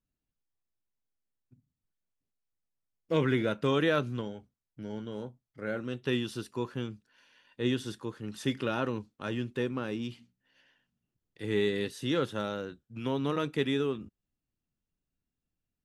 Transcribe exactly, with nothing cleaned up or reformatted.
Obligatorias, no, no, no. Realmente ellos escogen, ellos escogen. Sí, claro, hay un tema ahí. Eh, sí, o sea, no, no lo han querido.